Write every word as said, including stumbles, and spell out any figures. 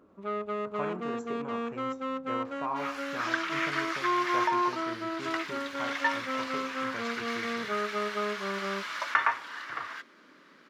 According to the statement of claims, there were foul, grounds, intermittent forfeitures to refuse stage height and corporate investigation.